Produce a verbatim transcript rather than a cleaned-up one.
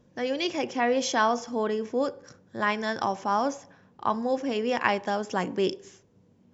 The unit can carry shelves holding food linen or files or move heavy items like beds